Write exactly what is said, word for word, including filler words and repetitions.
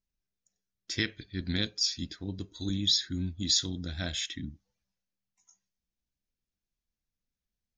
Tip admits he told the police whom he sold the hash to.